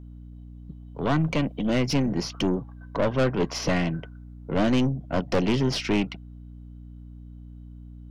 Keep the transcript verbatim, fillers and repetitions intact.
One can imagine these two covered with sand, running up the little street